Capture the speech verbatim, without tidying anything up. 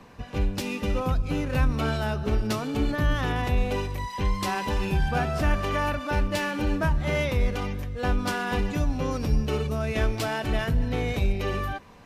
Iko irama lagu nonai, kaki bacakar badan baero, lama maju mundur goyang badane.